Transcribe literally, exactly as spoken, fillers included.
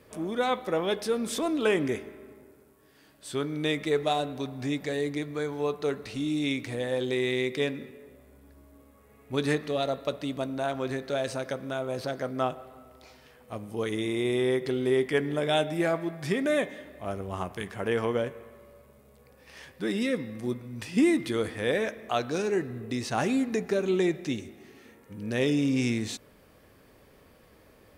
पूरा प्रवचन सुन लेंगे, सुनने के बाद बुद्धि कहेगी भाई वो तो ठीक है, लेकिन मुझे तुम्हारा पति बनना है, मुझे तो ऐसा करना है, वैसा करना। अब वो एक लेकिन लगा दिया बुद्धि ने और वहां पे खड़े हो गए। तो ये बुद्धि जो है अगर डिसाइड कर लेती नहीं